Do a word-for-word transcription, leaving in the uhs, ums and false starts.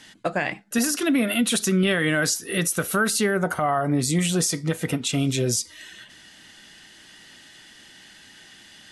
Okay. This is going to be an interesting year. You know, it's, it's the first year of the car, and there's usually significant changes.